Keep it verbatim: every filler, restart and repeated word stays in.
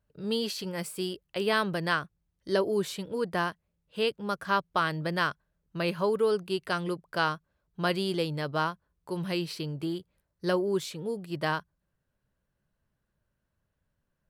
ꯃꯤꯁꯤꯡ ꯑꯁꯤ ꯑꯌꯥꯝꯕꯅ ꯂꯧꯎ ꯁꯤꯡꯎꯗ ꯍꯦꯛ ꯃꯈꯥ ꯄꯥꯟꯕꯅ ꯃꯩꯍꯧꯔꯣꯜꯒꯤ ꯀꯥꯡꯂꯨꯞꯀ ꯃꯔꯤ ꯂꯩꯅꯕ ꯀꯨꯝꯍꯩꯁꯤꯡꯗꯤ ꯂꯧꯎ ꯁꯤꯡꯎꯒꯤꯗ